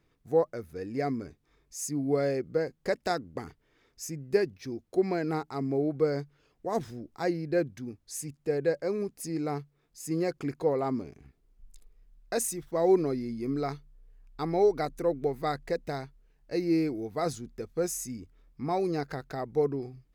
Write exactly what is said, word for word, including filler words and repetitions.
vɔ evelia me si wɔe be ketagbã si de dzo kome na amewo be woaʋu ayi ɖe du si te ɖe eŋuti la si nye klikɔ la me. Esi ƒeawo nɔ yiyim la, amewo gatrɔ gbɔ va keta eye wòva zu teƒe si mawunyakaka bɔ ɖo.